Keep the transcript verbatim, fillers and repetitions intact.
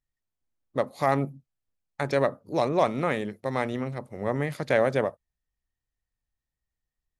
แบบความอาจจะแบบหลอนๆหน่อยประมาณนี้มั้งครับผมก็ไม่เข้าใจว่าจะแบบ